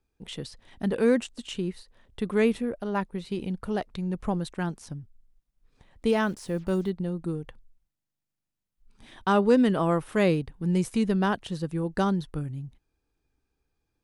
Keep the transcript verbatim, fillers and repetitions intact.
anxious, and urged the chiefs to greater alacrity in collecting the promised ransom. The answer boded no good. "Our women are afraid when they see the matches of your guns burning.